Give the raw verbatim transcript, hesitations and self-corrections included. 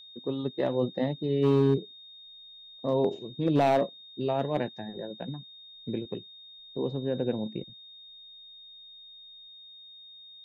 बिल्कुल क्या बोलते हैं कि अ, उसमें लार लार्वा रहता है ज्यादातर ना। बिल्कुल। तो वो सबसे ज्यादा गर्म होती है।